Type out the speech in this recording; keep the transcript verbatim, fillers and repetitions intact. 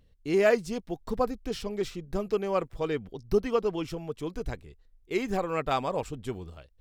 AI যে পক্ষপাতিত্বের সঙ্গে সিদ্ধান্ত নেওয়ার ফলে পদ্ধতিগত বৈষম্য চলতে থাকে, এই ধারণাটা আমার অসহ্য বোধ হয়।